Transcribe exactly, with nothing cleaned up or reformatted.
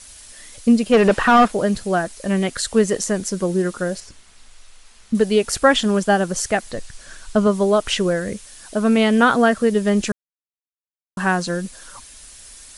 indicated a powerful intellect and an exquisite sense of the ludicrous. But the expression was that of a skeptic, of a voluptuary, of a man not likely to venture hazard